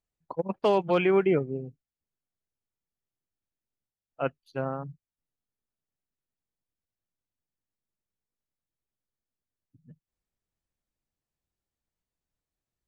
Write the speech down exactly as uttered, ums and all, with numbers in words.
वो तो बॉलीवुड ही होगी। अच्छा।